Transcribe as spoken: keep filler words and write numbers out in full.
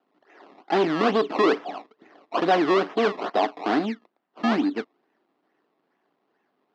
I never could. Should I therefore stop playing? Who is it?